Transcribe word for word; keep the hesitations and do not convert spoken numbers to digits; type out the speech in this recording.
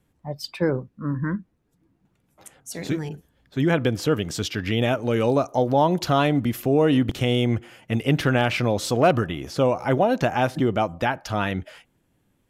That's true. Mm-hmm. Certainly. So, so you had been serving, Sister Jean, at Loyola a long time before you became an international celebrity. So I wanted to ask you about that time